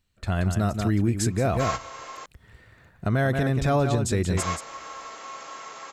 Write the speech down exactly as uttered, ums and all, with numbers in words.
Times, Times not, not three, three weeks, weeks ago. ago. American, American intelligence, intelligence agents